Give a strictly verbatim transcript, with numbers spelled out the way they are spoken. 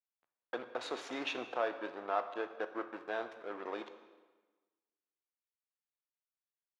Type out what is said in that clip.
An association type is an object that represents a relation